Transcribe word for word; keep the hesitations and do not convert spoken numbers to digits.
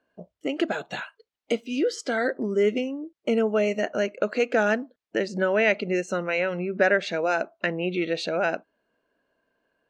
Think about that. If you start living in a way that like, okay, God, there's no way I can do this on my own. You better show up. I need you to show up.